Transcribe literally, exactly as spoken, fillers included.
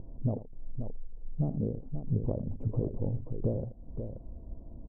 No, no, not near, not near, Mister Claypole. There, there.